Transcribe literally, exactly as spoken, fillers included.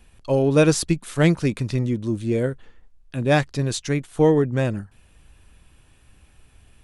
"Oh, let us speak frankly," continued Louvière, "and act in a straightforward manner.